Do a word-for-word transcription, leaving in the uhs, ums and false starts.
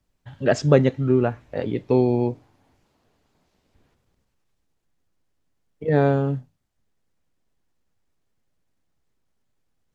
nggak sebanyak dulu lah kayak gitu. Ya,